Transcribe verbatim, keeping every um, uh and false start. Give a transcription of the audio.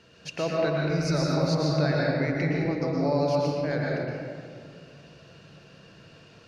Stopped at Giza for some time, waiting for the wars to end.